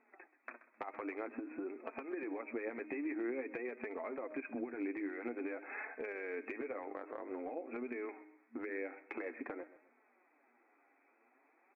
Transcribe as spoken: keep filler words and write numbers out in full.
bare for længere tid siden. Og sådan vil det jo også være med det, vi hører i dag. Jeg tænker, hold da op, det skuer der lidt i ørerne, det der. Øh, det vil der jo, altså om nogle år, så vil det jo være klassikerne.